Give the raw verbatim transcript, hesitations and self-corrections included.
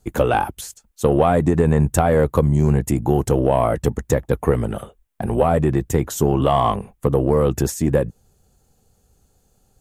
It collapsed. So why did an entire community go to war to protect a criminal? And why did it take so long for the world to see that